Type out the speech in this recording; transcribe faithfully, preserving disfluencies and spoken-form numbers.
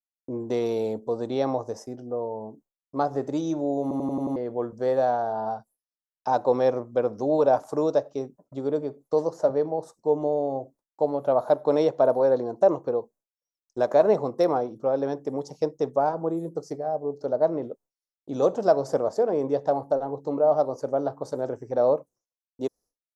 de, podríamos decirlo, más de tribu, eh, volver a, a comer verduras, frutas, que yo creo que todos sabemos cómo, cómo trabajar con ellas para poder alimentarnos, pero la carne es un tema y probablemente mucha gente va a morir intoxicada producto de la carne. Y lo, y lo otro es la conservación. Hoy en día estamos tan acostumbrados a conservar las cosas en el refrigerador